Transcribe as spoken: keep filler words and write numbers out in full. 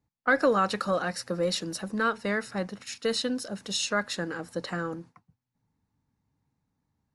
Archaeological excavations have not verified the traditions of destruction of the town.